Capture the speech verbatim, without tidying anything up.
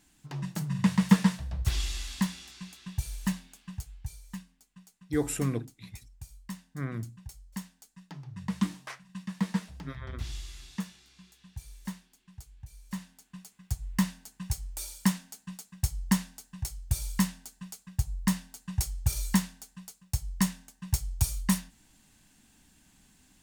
Yoksunluk. Hımm. Hı hı.